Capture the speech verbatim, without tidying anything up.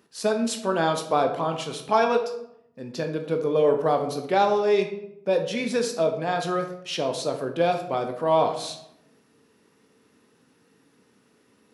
Sentence pronounced by Pontius Pilate, intendant of the lower province of Galilee, that Jesus of Nazareth shall suffer death by the cross.